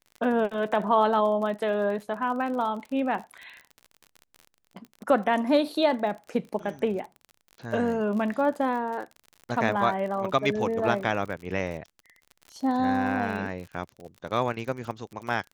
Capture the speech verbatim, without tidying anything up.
เออแต่พอเรามาเจอสภาพแวดล้อมที่แบบกดดันให้เครียดแบบผิดปอืมกติอ่ะใช่เออมันก็จะร่างกายทำมันก็ลายเรามันก็ไปมีผลกับเรื่อยร่างกายเราแบบนี้แหละๆใช่ใช่ครับผมแต่ก็วันนี้ก็มีความสุขมาก